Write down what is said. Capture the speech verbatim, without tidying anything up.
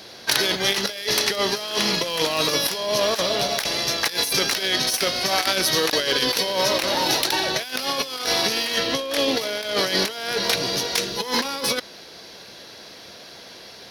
Then we make a rumble on the floor. It's the big surprise we're waiting for. And all the people wearing red for miles